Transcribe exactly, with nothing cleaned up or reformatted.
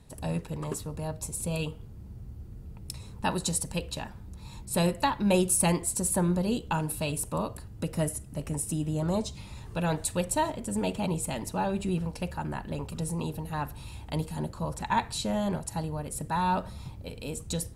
the openness, we'll be able to see that was just a picture. So that made sense to somebody on Facebook because they can see the image. But on Twitter, it doesn't make any sense. Why would you even click on that link? It doesn't even have any kind of call to action or tell you what it's about. It's just